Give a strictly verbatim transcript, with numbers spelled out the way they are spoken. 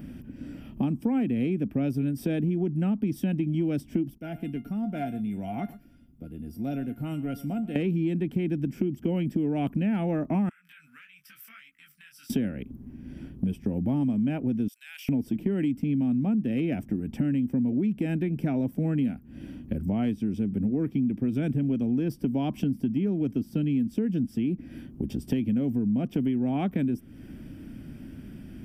On Friday, the president said he would not be sending U S troops back into combat in Iraq, but in his letter to Congress Monday, he indicated the troops going to Iraq now are armed and ready to fight if necessary. Mister Obama met with his national security team on Monday after returning from a weekend in California. Advisors have been working to present him with a list of options to deal with the Sunni insurgency, which has taken over much of Iraq and is